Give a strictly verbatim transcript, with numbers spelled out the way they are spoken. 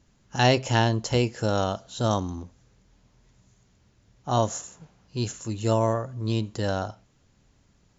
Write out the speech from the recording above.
I can take them off if you need